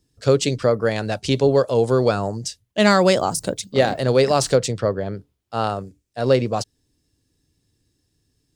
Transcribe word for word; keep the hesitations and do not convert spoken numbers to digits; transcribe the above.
coaching program that people were overwhelmed. In our weight loss coaching program. Yeah, in a weight loss coaching program um, at Lady Boss.